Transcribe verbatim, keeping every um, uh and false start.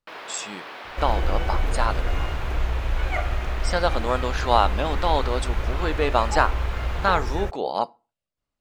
去道德绑架的人。现在很多人都说啊，没有道德就不会被绑架。那如果